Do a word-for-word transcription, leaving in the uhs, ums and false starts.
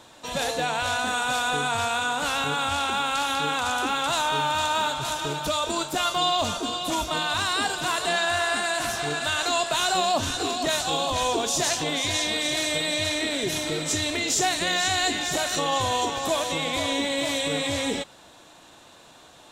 تابوتمو تو مرقده منو برا یه عاشقی چی میشه انتخاب کنی